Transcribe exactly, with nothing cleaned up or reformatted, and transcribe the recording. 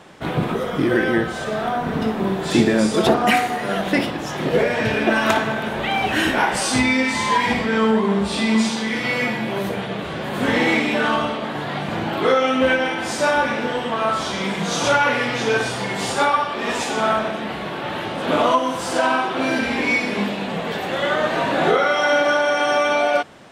Here, here. T-Dubs. Which I think it's Don't stop believing.